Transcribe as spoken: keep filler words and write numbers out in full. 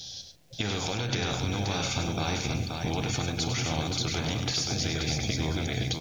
Ihre Rolle der Nora van Weyden wurde von den Zuschauern zur beliebtesten Serienfigur gewählt.